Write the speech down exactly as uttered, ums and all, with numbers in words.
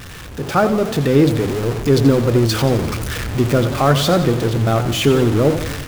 The title of today's video is Nobody's Home, because our subject is about ensuring growth